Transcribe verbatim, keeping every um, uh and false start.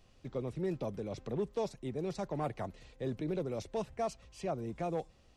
el conocimiento de los productos y de nuestra comarca. El primero de los podcasts se ha dedicado